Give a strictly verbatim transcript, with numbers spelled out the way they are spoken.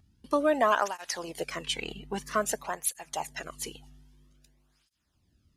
People were not allowed to leave the country, with consequence of death penalty.